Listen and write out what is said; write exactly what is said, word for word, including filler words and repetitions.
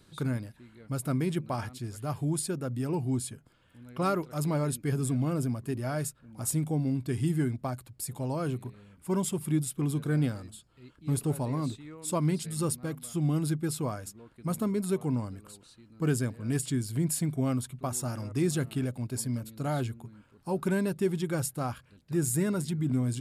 Ucrânia, mas também de partes da Rússia, da Bielorrússia. Claro, as maiores perdas humanas e materiais, assim como um terrível impacto psicológico, foram sofridos pelos ucranianos. Não estou falando somente dos aspectos humanos e pessoais, mas também dos econômicos. Por exemplo, nestes vinte e cinco anos que passaram desde aquele acontecimento trágico, a Ucrânia teve de gastar dezenas de bilhões de